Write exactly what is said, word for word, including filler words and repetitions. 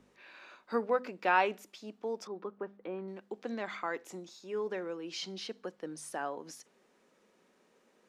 Her work guides people to look within, open their hearts, and heal their relationship with themselves.